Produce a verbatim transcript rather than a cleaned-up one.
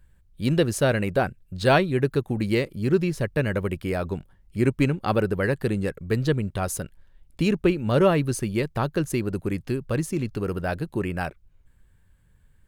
இந்த விசாரணை தான் ஜாய் எடுக்கக்கூடிய இறுதி சட்ட நடவடிக்கையாகும், இருப்பினும் அவரது வழக்கறிஞர் பெஞ்சமின் டாசன், தீர்ப்பை மறுஆய்வு செய்ய தாக்கல் செய்வது குறித்து பரிசீலித்து வருவதாக கூறினார்.